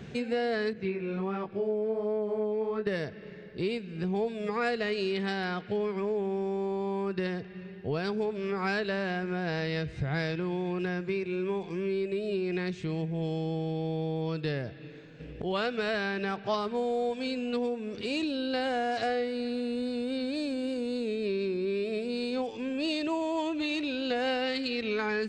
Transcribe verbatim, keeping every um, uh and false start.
ذات الوقود إذ هم عليها قعود وهم على ما يفعلون بالمؤمنين شهود وما نقموا منهم إلا أن يؤمنوا بالله العزيز